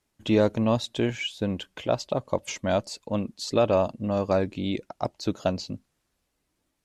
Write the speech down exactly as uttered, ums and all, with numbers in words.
Diagnostisch sind Cluster-Kopfschmerz und Sluder-Neuralgie abzugrenzen.